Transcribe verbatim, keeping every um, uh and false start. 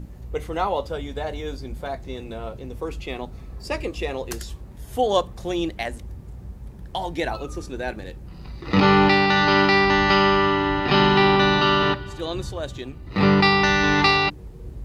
But for now, I'll tell you that is, in fact, in, uh, in the first channel. Second channel is full up clean as all get out. Let's listen to that a minute. Still on the Celestion.